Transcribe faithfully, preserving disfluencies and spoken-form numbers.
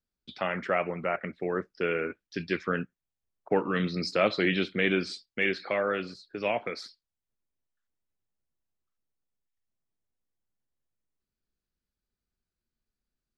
time traveling back and forth to to different courtrooms and stuff. So he just made his made his car as his office.